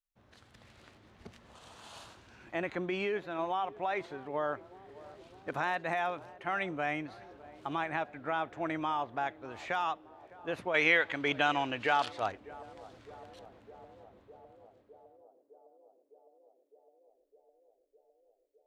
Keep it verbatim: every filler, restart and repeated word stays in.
And it can be used in a lot of places where if I had to have turning vanes, I might have to drive twenty miles back to the shop. This way here, it can be done on the job site.